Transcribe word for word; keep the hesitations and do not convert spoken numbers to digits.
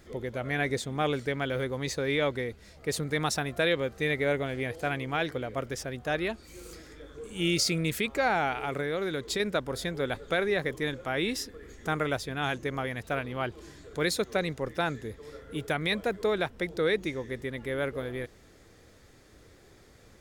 porque también hay que sumarle el tema de los decomisos de hígado, que, que es un tema sanitario, pero tiene que ver con el bienestar animal, con la parte sanitaria. Y significa alrededor del ochenta por ciento de las pérdidas que tiene el país están relacionadas al tema bienestar animal. Por eso es tan importante. Y también está todo el aspecto ético que tiene que ver con el bienestar.